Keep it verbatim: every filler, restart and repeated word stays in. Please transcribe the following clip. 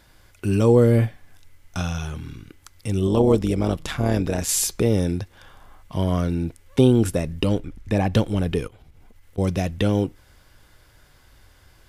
lower um, and lower the amount of time that I spend on things that don't that I don't want to do, or that don't